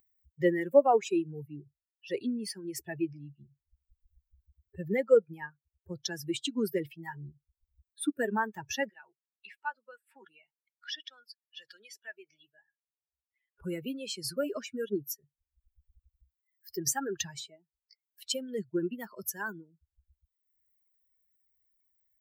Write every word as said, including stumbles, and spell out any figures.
Denerwował się i mówił, że inni są niesprawiedliwi. Pewnego dnia, podczas wyścigu z delfinami, Supermanta przegrał i wpadł we furię, krzycząc, że to niesprawiedliwe. Pojawienie się złej ośmiornicy. W tym samym czasie, w ciemnych głębinach oceanu,